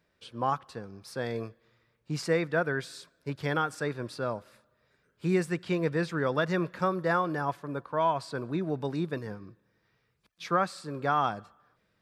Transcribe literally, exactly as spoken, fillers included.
mocked him, saying, "He saved others, he cannot save himself. He is the King of Israel. Let him come down now from the cross, and we will believe in him. He trusts in God.